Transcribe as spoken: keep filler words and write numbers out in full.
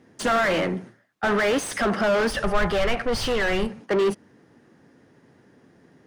Saurian, a race composed of organic machinery beneath